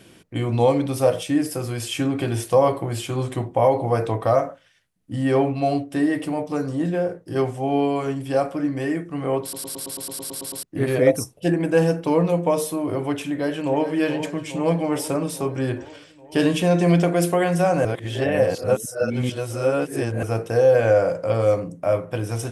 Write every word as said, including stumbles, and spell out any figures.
e o nome dos artistas, o estilo que eles tocam, o estilo que o palco vai tocar. E eu montei aqui uma planilha, eu vou enviar por e-mail para o meu outro. E Perfeito. assim que ele me der retorno, eu posso, eu vou te ligar de novo e a gente continua conversando sobre que a gente ainda tem muita coisa para organizar, né? Jazz, Sim, sim. jazz, até ah, a presença